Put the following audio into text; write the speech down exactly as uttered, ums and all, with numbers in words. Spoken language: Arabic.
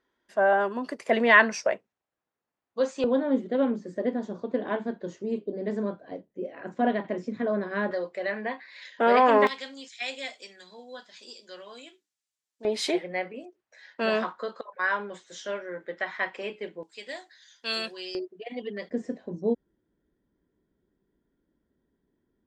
فممكن تكلميني عنه شوية؟ بُصّي، هو أنا مش باتابع مسلسلات عشان خاطر عارفة التشويق وإن لازم أت أت أتفرّج على التلاتين حلقة وأنا قاعدة والكلام ده، ولكن ده آه. عجبني في حاجة إن هو تحقيق جرايم ماشي. أجنبي، إمم. محققة ومعاها المستشار بتاعها كاتب وكده، إمم. وبجانب إن قصة حبهم